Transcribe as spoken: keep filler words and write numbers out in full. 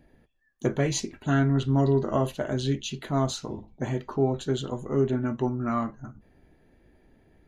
The basic plan was modelled after Azuchi Castle, the headquarters of Oda Nobunaga.